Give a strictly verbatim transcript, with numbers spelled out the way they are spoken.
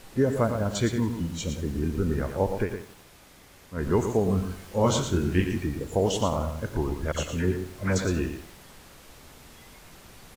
Derfor er teknologi, som kan hjælpe med at opdage og i luftrummet også blevet en vigtig del af forsvaret af både personel og materiel.